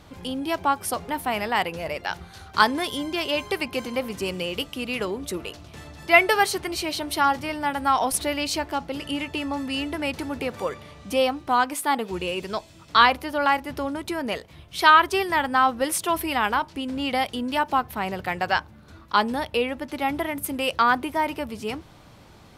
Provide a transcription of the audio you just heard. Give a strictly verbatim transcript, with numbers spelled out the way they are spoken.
India Pak സ്വപ്ന final അരങ്ങേറിയത്. അന്ന് India എട്ട് വിക്കറ്റിന്റെ വിജയം നേടി കിരീടവും ചൂടി. രണ്ടു വർഷത്തിനു ശേഷം ഷാർജയിൽ നടന്ന ഓസ്ട്രേലേഷ്യ കപ്പിൽ ഇരു ടീമും വീണ്ടും ഏറ്റുമുട്ടിയപ്പോൾ ജയം പാകിസ്ഥാന് കൂടിയായിരുന്നു. ആയിരത്തി തൊള്ളായിരത്തി തൊണ്ണൂറ്റിയൊന്നിൽ ഷാർജയിൽ നടന്ന വിൽസ് ട്രോഫിയിലാണ് പിന്നീട് ഇന്ത്യ പാക് ഫൈനൽ കണ്ടത്. അന്ന് എഴുപത്തിരണ്ട് റൺസിന്റെ ആധികാരിക വിജയം